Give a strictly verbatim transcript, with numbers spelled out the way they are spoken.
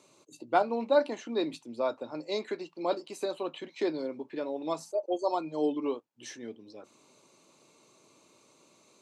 İşte ben de onu derken şunu demiştim zaten. Hani en kötü ihtimalle iki sene sonra Türkiye'ye dönerim bu plan olmazsa. O zaman ne oluru düşünüyordum zaten.